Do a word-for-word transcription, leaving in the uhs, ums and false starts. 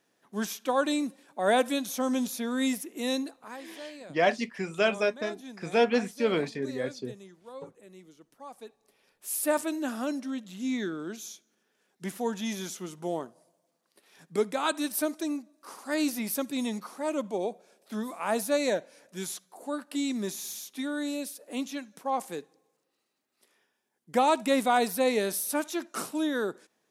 We're starting our Advent sermon series in Isaiah. Gerçi kızlar zaten kızlar biraz istiyor böyle şeyleri gerçi. And he wrote and he was a prophet seven hundred years before Jesus was born. But God did something crazy, something incredible through Isaiah, this quirky, mysterious, ancient prophet. God gave Isaiah such a clear,